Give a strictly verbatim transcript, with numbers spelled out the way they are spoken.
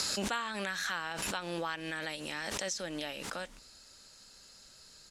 บ้างนะคะบางวันอะไรเงี้ยแต่ส่วนใหญ่ก็